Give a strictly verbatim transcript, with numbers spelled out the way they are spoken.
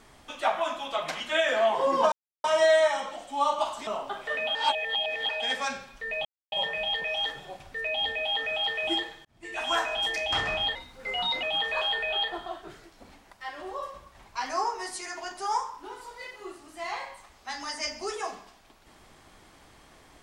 T'as pas une comptabilité, hein. Oh, allez, pour toi, partir. Téléphone. Oh. Vite, à quoi? Allô? Allô, monsieur Le Breton? Non, son épouse, vous êtes? Mademoiselle Bouillon.